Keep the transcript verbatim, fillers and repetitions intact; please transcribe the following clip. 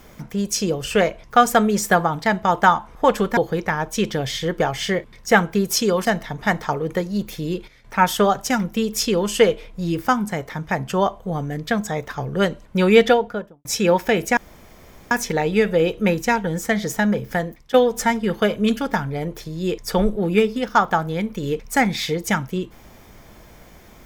低汽油税。高森密斯的网站报道，霍楚特回答记者时表示，降低汽油税谈判讨论的议题。他说，降低汽油税已放在谈判桌，我们正在讨论。纽约州各种汽油费加加起来约为每加仑三十三美分。州参议会民主党人提议从五月一号到年底暂时降低